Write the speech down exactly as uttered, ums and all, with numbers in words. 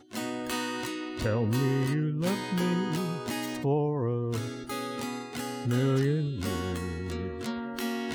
Tell me you love me for a million years.